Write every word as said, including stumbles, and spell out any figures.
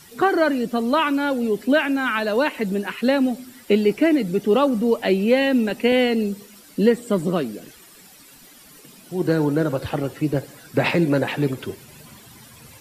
قرر يطلعنا ويطلعنا على واحد من أحلامه اللي كانت بتراوده أيام ما كان لسه صغير. هو ده واللي أنا بتحرك فيه ده ده حلم أنا حلمته.